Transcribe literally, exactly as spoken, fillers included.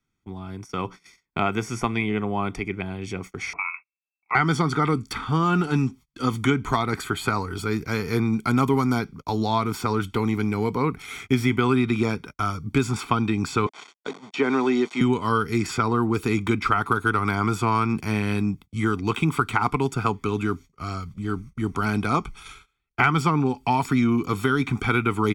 line. So uh, this is something you're going to want to take advantage of for sure. Amazon's got a ton of good products for sellers. I, I, and another one that a lot of sellers don't even know about is the ability to get uh, business funding. So generally, if you are a seller with a good track record on Amazon and you're looking for capital to help build your uh, your your brand up, Amazon will offer you a very competitive rate